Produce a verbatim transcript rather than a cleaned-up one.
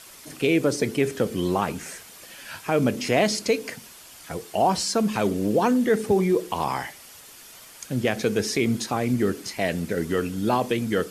gave us a gift of life. How majestic, how awesome, how wonderful you are. And yet at the same time, you're tender, you're loving, you're